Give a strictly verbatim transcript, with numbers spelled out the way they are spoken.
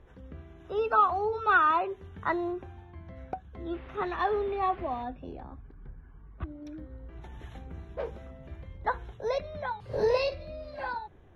These are all mine, and you can only have one here. Mm. No, Linda! Linda!